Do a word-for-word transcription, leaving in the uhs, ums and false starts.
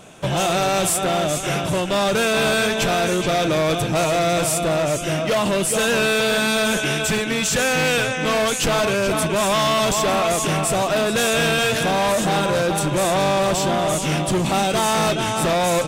هستم، خمار کربلات هستم یا حسین، چی میشه نوکرت باشم، سائل خواهرت باشم، تو حرم